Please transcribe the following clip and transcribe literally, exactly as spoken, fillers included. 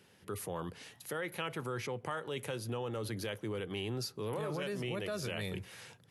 reform. It's very controversial, partly because no one knows exactly what it means. What yeah, does what that is, mean what does exactly? It mean?